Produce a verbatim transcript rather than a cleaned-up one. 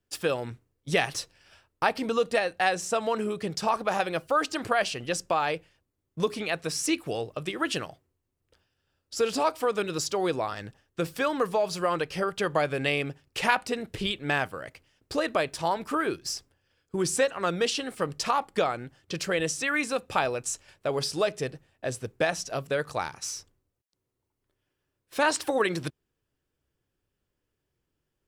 film yet, I can be looked at as someone who can talk about having a first impression just by looking at the sequel of the original. So to talk further into the storyline, the film revolves around a character by the name Captain Pete Maverick, played by Tom Cruise, who was sent on a mission from Top Gun to train a series of pilots that were selected as the best of their class. Fast forwarding to the